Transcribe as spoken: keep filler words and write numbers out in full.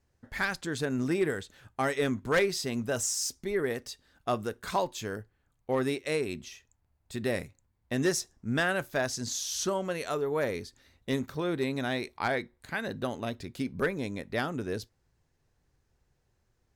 pastors and leaders are embracing the spirit of the culture or the age today. And this manifests in so many other ways, including, and I, I kind of don't like to keep bringing it down to this,